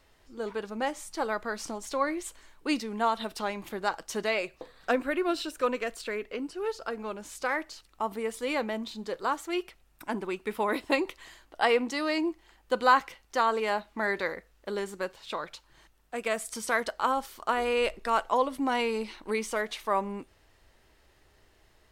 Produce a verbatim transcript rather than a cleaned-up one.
a little bit of a mess, tell our personal stories. We do not have time for that today. I'm pretty much just going to get straight into it. I'm going to start, obviously, I mentioned it last week and the week before, I think, but I am doing the Black Dahlia murder, Elizabeth Short. I guess to start off, I got all of my research from